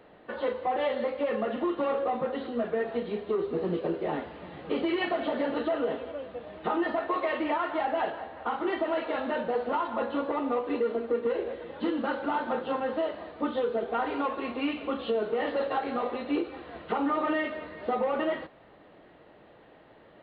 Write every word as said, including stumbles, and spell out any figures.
बच्चे पढ़े लिखे मजबूत और कंपटीशन में बैठ के जीत के उसमें से निकल के आए, इसीलिए सब षड्यंत्र चल रहे हैं। हमने सबको कह दिया कि अगर अपने समय के अंदर दस लाख बच्चों को हम नौकरी दे सकते थे, जिन दस लाख बच्चों में से कुछ सरकारी नौकरी थी, कुछ गैर सरकारी नौकरी थी, हम लोगों ने सबऑर्डिनेट